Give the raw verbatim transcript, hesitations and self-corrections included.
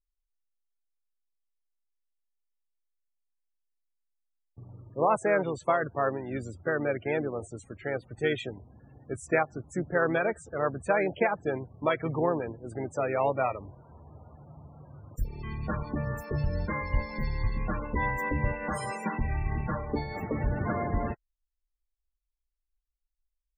The Los Angeles Fire Department uses paramedic ambulances for transportation. It's staffed with two paramedics, and our battalion captain, Michael Gorman, is going to tell you all about them.